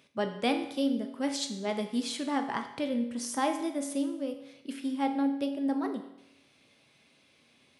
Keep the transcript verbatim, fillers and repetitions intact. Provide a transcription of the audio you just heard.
But then came the question whether he should have acted in precisely the same way if he had not taken the money.